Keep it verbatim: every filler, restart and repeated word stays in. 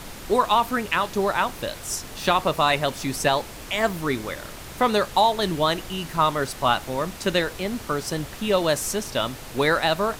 or offering outdoor outfits. Shopify helps you sell everywhere, from their all-in-one e-commerce platform to their in-person P O S system, wherever